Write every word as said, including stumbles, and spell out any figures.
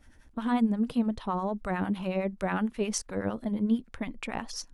Behind them came a tall, brown-haired, brown-faced girl in a neat print dress.